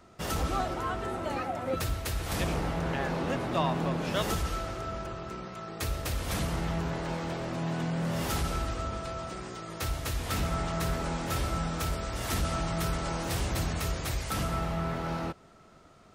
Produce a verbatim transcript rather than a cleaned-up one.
And liftoff of shuttle.